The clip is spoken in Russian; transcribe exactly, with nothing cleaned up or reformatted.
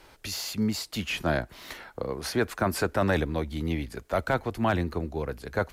пессимистичная. Свет в конце тоннеля многие не видят. А как вот в маленьком городе? Как